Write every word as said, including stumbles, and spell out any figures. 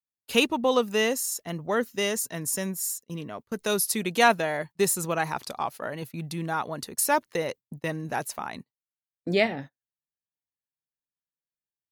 capable of this and worth this. And since, you know, put those two together, this is what I have to offer. And if you do not want to accept it, then that's fine. Yeah.